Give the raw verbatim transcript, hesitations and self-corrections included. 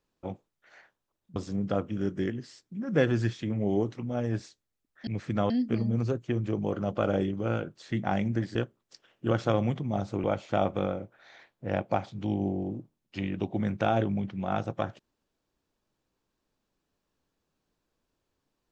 finalzinho da vida deles. Ainda deve existir um ou outro, mas no final, pelo Uhum. menos aqui onde eu moro, na Paraíba, ti- ainda tinha- eu achava muito massa. Eu achava é, a parte do de documentário muito massa, a parte